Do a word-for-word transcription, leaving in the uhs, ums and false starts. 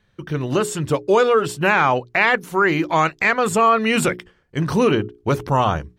You can listen to Oilers Now ad-free on Amazon Music, included with Prime.